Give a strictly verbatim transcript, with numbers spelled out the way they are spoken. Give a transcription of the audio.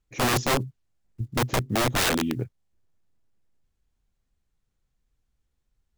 Küresel bir tek büyük hali gibi.